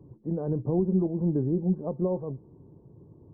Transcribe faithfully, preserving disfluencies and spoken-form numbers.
In einem pausenlosen Bewegungsablauf am